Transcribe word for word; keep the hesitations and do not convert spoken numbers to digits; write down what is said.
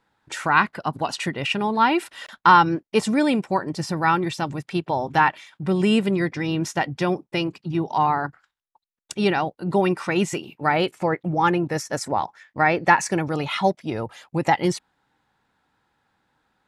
track of what's traditional life, um, it's really important to surround yourself with people that believe in your dreams, that don't think you are, you know, going crazy, right, for wanting this as well, right? That's going to really help you with that inspiration.